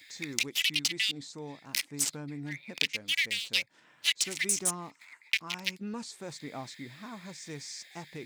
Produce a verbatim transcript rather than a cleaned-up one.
two, which you recently saw at the Birmingham Hippodrome Theatre. So Vidar, I must firstly ask you, how has this epic